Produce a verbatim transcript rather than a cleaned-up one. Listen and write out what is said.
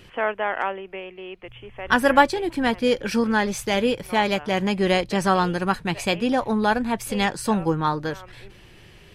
Sardar Ali Beyli, the chief editor. Azərbaycan hökuməti jurnalistləri fəaliyyətlərinə görə cəzalandırmaq məqsədi ilə onların həbsinə son qoymalıdır.